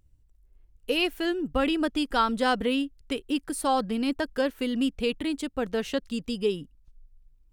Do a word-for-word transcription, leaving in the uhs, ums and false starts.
एह् फिल्म बड़ी मती कामयाब रेही ते इक सौ दिनें तक्कर फिल्मी थेटरें च प्रदर्शत कीती गेई।